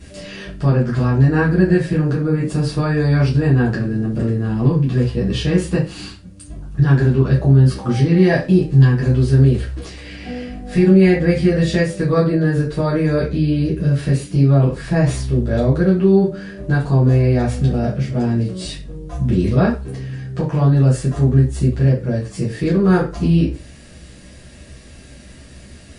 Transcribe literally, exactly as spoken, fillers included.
Pored glavne nagrade, film Grbavica osvojio je još dve nagrade na Berlinalu dve hiljade šeste. Nagradu ekumenskog žirija i nagradu za mir. Film je dve hiljade šeste. godine zatvorio i festival Fest u Beogradu, na kome je Jasmila Žbanić bila. Poklonila se publici pre projekcije filma i